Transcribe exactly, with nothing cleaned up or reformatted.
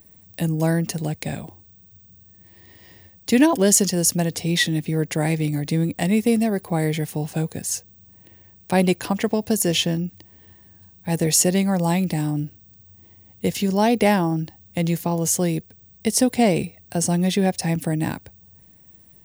and learn to let go. Do not listen to this meditation if you are driving or doing anything that requires your full focus. Find a comfortable position, either sitting or lying down. If you lie down and you fall asleep, it's okay as long as you have time for a nap.